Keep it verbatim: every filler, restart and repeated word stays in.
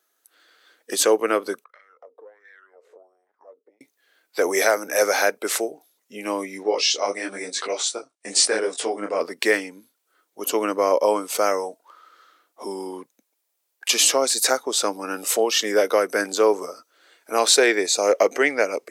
It's opened up the a grey area for rugby that we haven't ever had before. You know, you watched our game against Gloucester. Instead of talking about the game, we're talking about Owen Farrell, who just tries to tackle someone, and unfortunately that guy bends over. And I'll say this, I, I bring that up